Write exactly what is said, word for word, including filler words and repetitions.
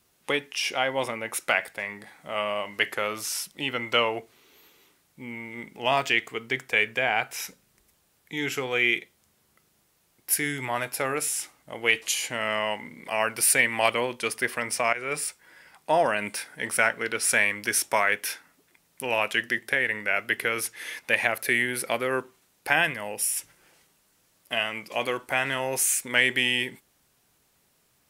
which I wasn't expecting, uh, because even though mm, logic would dictate that, usually two monitors, which um, are the same model, just different sizes, aren't exactly the same despite logic dictating that, because they have to use other panels, and other panels maybe